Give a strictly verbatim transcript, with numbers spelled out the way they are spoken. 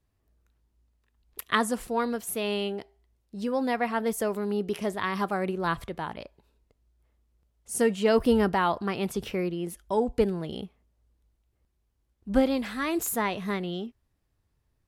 as a form of saying, you will never have this over me because I have already laughed about it. So joking about my insecurities openly. But in hindsight, honey,